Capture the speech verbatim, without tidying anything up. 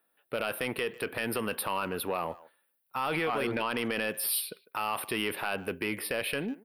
but I think it depends on the time as well. Arguably ninety minutes after you've had the big session